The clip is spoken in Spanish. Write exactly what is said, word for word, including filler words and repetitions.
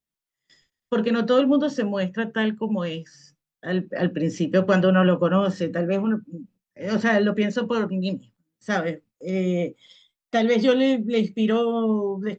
Porque no todo el mundo se muestra tal como es al, al principio cuando uno lo conoce. Tal vez uno, o sea, lo pienso por mí, ¿sabes? Eh, tal vez yo le, le inspiro